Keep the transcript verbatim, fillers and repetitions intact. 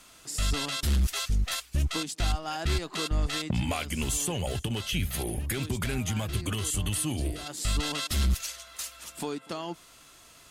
Pois talarico não vende. Magno Som Automotivo, Campo Grande, Mato Grosso do Sul. Foi tão